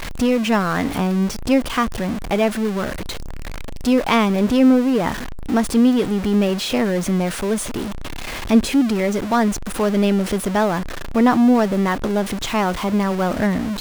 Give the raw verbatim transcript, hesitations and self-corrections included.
dear John, and dear Catherine at every word. Dear Anne and dear Maria must immediately be made sharers in their felicity, and two dears at once before the name of Isabella were not more than that beloved child had now well earned.